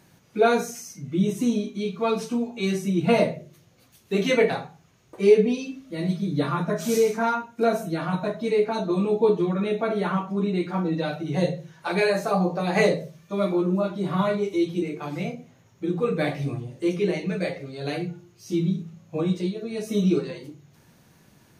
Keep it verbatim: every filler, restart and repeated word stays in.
Plus B C equals to ए सी है। देखिए बेटा, ए बी यानी कि यहां तक की रेखा प्लस यहां तक की रेखा, दोनों को जोड़ने पर यहां पूरी रेखा मिल जाती है। अगर ऐसा होता है तो मैं बोलूंगा कि हाँ ये एक ही रेखा में बिल्कुल बैठी हुई है, एक ही लाइन में बैठी हुई है, लाइन सीधी होनी चाहिए तो ये सीधी हो जाएगी।